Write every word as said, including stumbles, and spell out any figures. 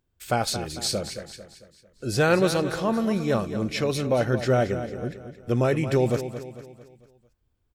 Fascinating subject. Zan was uncommonly young when chosen by her dragon lord, the mighty Dova.